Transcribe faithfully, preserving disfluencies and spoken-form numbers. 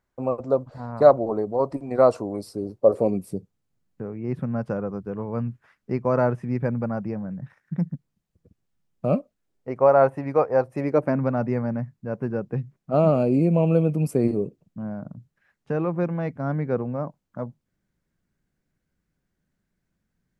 मतलब क्या हाँ, बोले, बहुत ही निराश हूँ इस परफॉर्मेंस से। तो यही सुनना चाह रहा था। चलो वन, एक और आरसीबी फैन बना दिया मैंने। हाँ एक और आरसीबी को आरसीबी का फैन बना दिया मैंने जाते जाते। हाँ, ये मामले में तुम सही हो। हाँ, चलो फिर मैं एक काम ही करूंगा अब।